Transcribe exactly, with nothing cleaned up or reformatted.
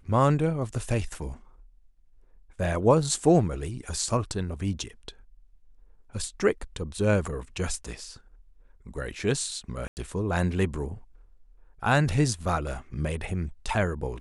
Commander of the faithful, there was formerly a Sultan of Egypt, a strict observer of justice, gracious, merciful, and liberal, and his valour made him terrible